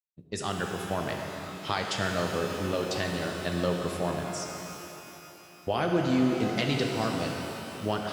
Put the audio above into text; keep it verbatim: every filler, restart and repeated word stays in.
is underperforming, high turnover, low tenure, and low performance. Why would you, in any department, want